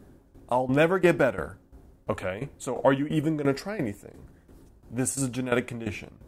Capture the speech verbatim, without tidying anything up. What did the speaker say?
I'll never get better. Okay, so are you even going to try anything? This is a genetic condition.